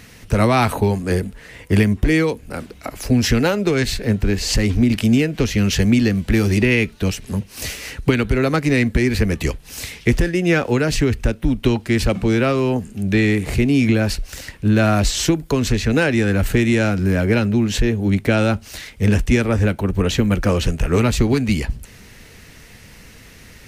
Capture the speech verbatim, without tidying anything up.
trabajo, eh, el empleo funcionando es entre seis mil quinientos y once mil empleos directos, ¿no? Bueno, pero la máquina de impedir se metió. Está en línea Horacio Estatuto, que es apoderado de Geniglas, la subconcesionaria de la Feria de la Gran Dulce, ubicada en las tierras de la Corporación Mercado Central. Horacio, buen día.